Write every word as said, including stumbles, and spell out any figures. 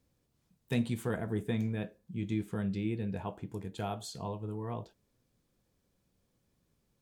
Thank you for everything that you do for Indeed and to help people get jobs all over the world.